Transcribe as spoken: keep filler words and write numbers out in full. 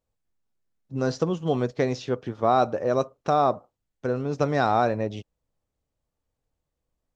nós estamos num momento que a iniciativa privada, ela tá, pelo menos na minha área, né, de